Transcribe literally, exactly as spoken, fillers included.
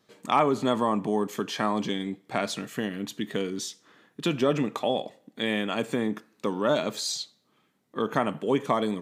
I was never on board for challenging pass interference because it's a judgment call. And I think the refs are kind of boycotting the